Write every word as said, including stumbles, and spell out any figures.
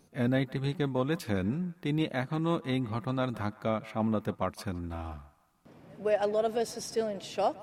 এনআইটিভিকে বলেছেন তিনি এখনো এই ঘটনার ধাক্কা সামলাতে পারছেন না। Where a lot of us are still in shock.